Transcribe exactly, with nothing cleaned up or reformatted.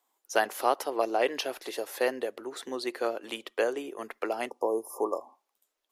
Sein Vater war leidenschaftlicher Fan der Bluesmusiker Lead Belly und Blind Boy Fuller.